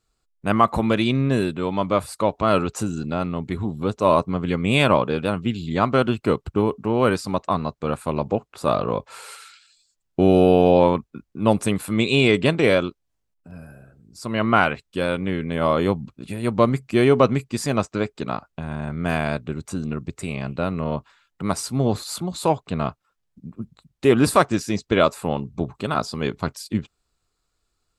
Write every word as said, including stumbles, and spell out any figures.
när man kommer in i det och man börjar skapa den här rutinen och behovet av att man vill göra mer av det, den viljan börjar dyka upp, då, då är det som att annat börjar falla bort så här. Och, och någonting för min egen del eh, som jag märker nu när jag, jobb, jag jobbar mycket, jag har jobbat mycket senaste veckorna eh, med rutiner och beteenden och de här små, små sakerna, delvis faktiskt inspirerat från boken här som är faktiskt ut